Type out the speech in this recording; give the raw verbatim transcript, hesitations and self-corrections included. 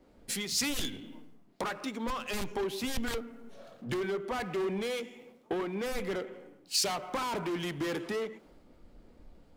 difficile, pratiquement impossible de ne pas donner au nègre sa part de liberté